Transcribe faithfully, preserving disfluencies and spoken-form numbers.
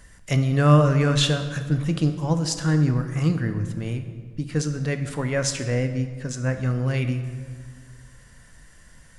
And you know, Alyosha, I've been thinking all this time you were angry with me because of the day before yesterday, because of that young lady.